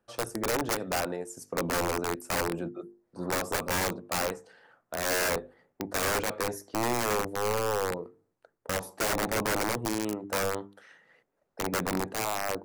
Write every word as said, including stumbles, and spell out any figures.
chance grande de herdar, né, esses problemas aí de saúde do, dos nossos avós e pais. É, então eu já penso que eu vou posso ter algum problema no rim, então tem que beber muita água.